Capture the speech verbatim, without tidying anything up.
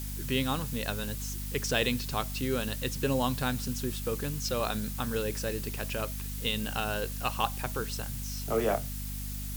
being on with me, Evan. It's exciting to talk to you, and it's been a long time since we've spoken, so I'm I'm really excited to catch up in a, a hot pepper sense. Oh, yeah.